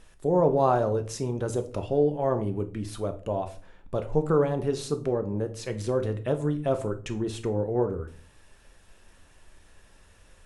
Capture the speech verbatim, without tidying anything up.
For a while it seemed as if the whole army would be swept off, but Hooker and his subordinates exerted every effort to restore order.